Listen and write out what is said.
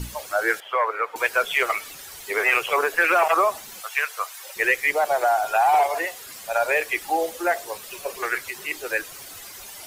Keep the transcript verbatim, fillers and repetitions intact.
Una sobre documentación que venía un sobre cerrado, ¿no es cierto? Que la escribana la, la abre para ver que cumpla con todos los requisitos del